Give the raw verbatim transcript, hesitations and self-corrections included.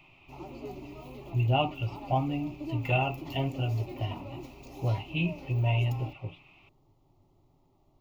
Without responding, the guard entered the tent, where he remained for